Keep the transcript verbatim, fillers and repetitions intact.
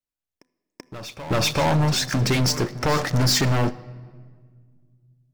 Las Palmas contains the Parque Nacional